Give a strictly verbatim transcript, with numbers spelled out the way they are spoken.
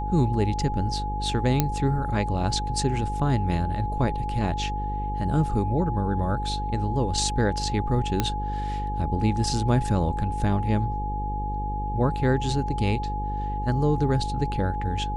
whom Lady Tippins, surveying through her eyeglass, considers a fine man and quite a catch, and of whom Mortimer remarks, in the lowest spirits as he approaches, "I believe this is my fellow, confound him." More carriages at the gate, and lo, the rest of the characters,